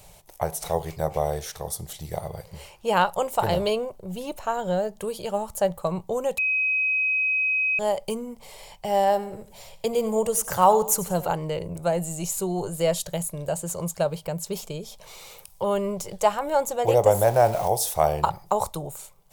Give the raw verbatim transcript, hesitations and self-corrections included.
als Trauredner bei Strauß und Flieger arbeiten. Ja, und vor genau. allen Dingen, wie Paare durch ihre Hochzeit kommen, ohne in, ähm, in den Modus Grau zu verwandeln, weil sie sich so sehr stressen. Das ist uns, glaube ich, ganz wichtig. Und da haben wir uns überlegt... Oder bei Männern ausfallen. Auch doof.